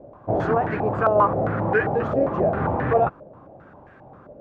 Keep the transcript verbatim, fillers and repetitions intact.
select the guitar, the, the Sidger, but I,